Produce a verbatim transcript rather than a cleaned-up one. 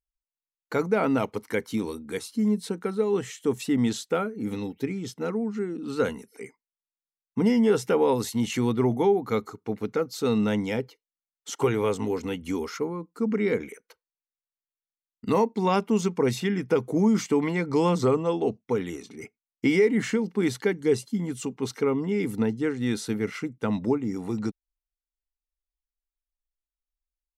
Когда она подкатила к гостинице, оказалось, что все места и внутри, и снаружи заняты. Мне не оставалось ничего другого, как попытаться нанять, сколь возможно дешево, кабриолет. Но плату запросили такую, что у меня глаза на лоб полезли, и я решил поискать гостиницу поскромнее в надежде совершить там более выгодную.